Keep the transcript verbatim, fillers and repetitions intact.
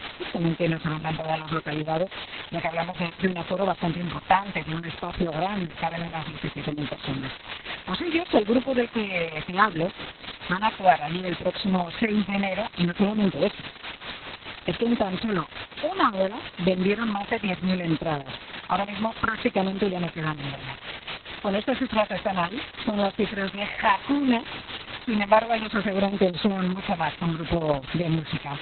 justamente nos han encantado las localidades, ya que hablamos de, de un aforo bastante importante, de un espacio grande, caben unas diecisiete mil personas. Pues ellos, el grupo del que te hablo, van a actuar allí el próximo seis de enero, y no solamente eso, es que en tan solo una hora vendieron más de diez mil entradas. Ahora mismo prácticamente ya no quedan ninguna. Con estas cifras están ahí, son las cifras de Hakuna, sin embargo ellos aseguran que son mucho más que un grupo de música.